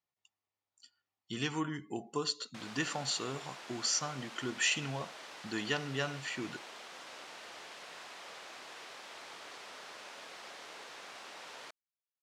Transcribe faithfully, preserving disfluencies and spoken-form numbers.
Il évolue au poste de défenseur au sein du club chinois de Yanbian Fude.